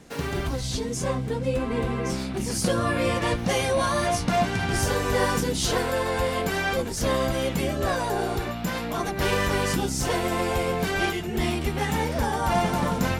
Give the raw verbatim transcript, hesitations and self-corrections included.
Questions have no meanings. It's a story that they want. The sun doesn't shine in the valley below. All the peers will say they didn't make it back home.